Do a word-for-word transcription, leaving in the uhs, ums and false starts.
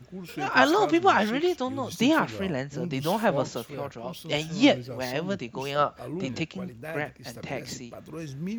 A lot of people, I really don't know. They are freelancer. They don't have a secure job, and yet wherever they going out, they taking Grab and taxi.